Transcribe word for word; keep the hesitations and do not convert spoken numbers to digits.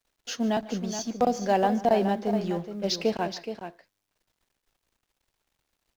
Sunak bizipoz galanta ematen dio, eskerrak.